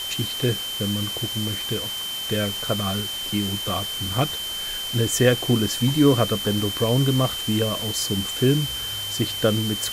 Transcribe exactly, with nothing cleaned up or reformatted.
Geschichte, wenn man gucken möchte, ob der Kanal Geodaten hat. Ein sehr cooles Video hat der Bendo Brown gemacht, wie er aus so einem Film sich dann mit